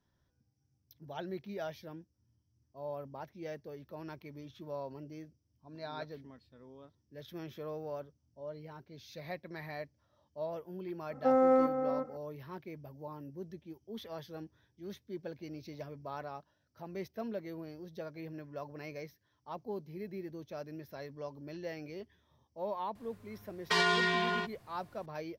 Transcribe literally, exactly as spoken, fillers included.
वाल्मीकि आश्रम, और बात की जाए तो इकोना के बीच वो मंदिर हमने आज लक्ष्मण सरोवर लक्ष्मण सरोवर और यहाँ के शहट महट और उंगली मार डाकू के ब्लॉक और यहाँ के भगवान बुद्ध की उस आश्रम जो उस पीपल के नीचे जहाँ पे बारह खंबे स्तंभ लगे हुए हैं उस जगह की हमने ब्लॉग बनाई। गाइस आपको धीरे धीरे दो चार दिन में सारे ब्लॉग मिल जाएंगे और आप लोग प्लीज़ समझ सकते कि आपका भाई